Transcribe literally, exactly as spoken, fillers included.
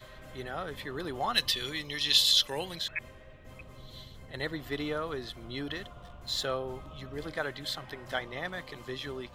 You know, if you really wanted to, and you're just scrolling, and every video is muted, so you really got to do something dynamic and visually